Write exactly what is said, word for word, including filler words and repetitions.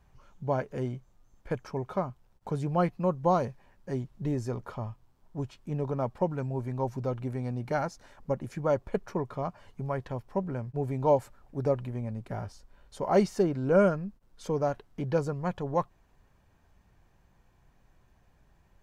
buy a petrol car, because you might not buy a diesel car, which you're not gonna have problem moving off without giving any gas. But if you buy a petrol car, you might have problem moving off without giving any gas. So I say learn so that it doesn't matter what